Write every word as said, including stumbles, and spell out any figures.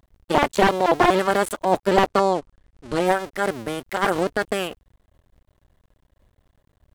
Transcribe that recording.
त्याच्या मोबाईलवरच ओकला तो. भयंकर बेकार होतं ते.